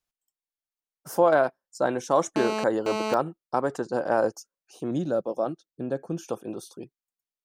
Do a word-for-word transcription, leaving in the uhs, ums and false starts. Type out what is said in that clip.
Bevor er seine Schauspielkarriere begann, arbeitete er als Chemielaborant in der Kunststoffindustrie.